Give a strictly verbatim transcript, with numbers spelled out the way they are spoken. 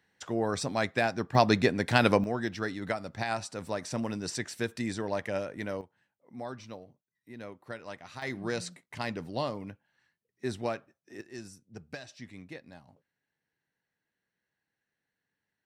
score or something like that, they're probably getting the kind of a mortgage rate you got in the past of like someone in the six fifties or like a, you know, marginal, you know, credit, like a high risk kind of loan is what is the best you can get now.